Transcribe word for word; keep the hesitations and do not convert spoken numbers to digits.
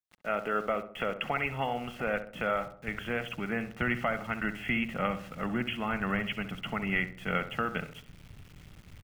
Uh, there are about uh, twenty homes that uh, exist within thirty-five hundred feet of a ridgeline arrangement of twenty-eight uh, turbines.